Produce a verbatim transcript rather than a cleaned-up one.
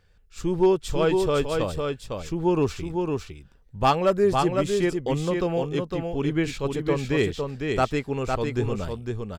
শুভ ছয় ছয় ছয় ছয় শুভ রশিদ শুভ রশিদ বাংলাদেশ যে বিশ্বের অন্যতম একটি পরিবেশ সচেতন দেশ তাতে কোনো সন্দেহ নাই।